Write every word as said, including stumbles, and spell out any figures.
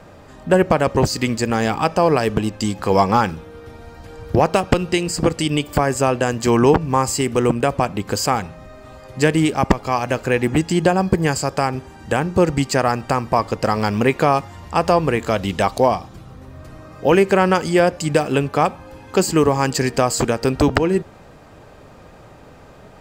daripada prosiding jenayah atau liability kewangan. Watak penting seperti Nick Faisal dan Jolo masih belum dapat dikesan. Jadi apakah ada kredibiliti dalam penyiasatan dan perbicaraan tanpa keterangan mereka atau mereka didakwa? Oleh kerana ia tidak lengkap, keseluruhan cerita sudah tentu boleh